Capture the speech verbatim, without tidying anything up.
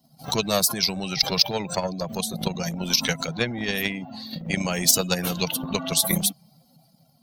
kod nas nižu muzičku školu, pa onda posle toga i muzičke akademije i ima i sada i na doktorskim